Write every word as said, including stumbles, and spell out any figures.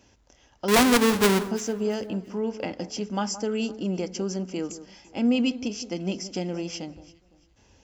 Along the way, they will persevere, improve and achieve mastery in their chosen fields, and maybe teach the next generation.